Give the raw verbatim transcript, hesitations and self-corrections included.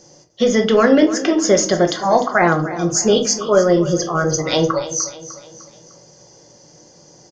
His adornments consist of a tall crown and snakes coiling his arms and ankles.